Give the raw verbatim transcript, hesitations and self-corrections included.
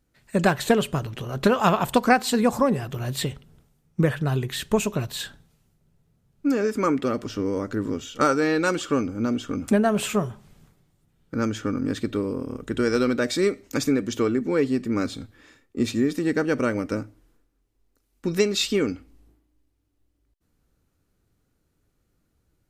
Εντάξει, τέλος πάντων τώρα. Αυτό κράτησε δύο χρόνια τώρα, έτσι. Μέχρι να λήξει. Πόσο κράτησε? Ναι, δεν θυμάμαι τώρα πόσο ακριβώς. Α, ενάμιση χρόνο. ενάμιση χρόνο. ενάμιση χρόνο. ενάμιση χρόνο, μιας και το, και το είδα. Εν τω μεταξύ, στην επιστολή που έχει ετοιμάσει, ισχυρίστηκε κάποια πράγματα που δεν ισχύουν.